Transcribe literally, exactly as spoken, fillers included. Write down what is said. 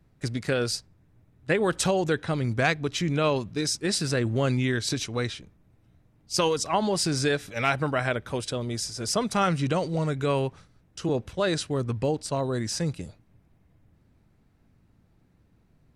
is because they were told they're coming back, but you know this this is a one-year situation. So it's almost as if, and I remember I had a coach telling me, he said, sometimes you don't want to go to a place where the boat's already sinking.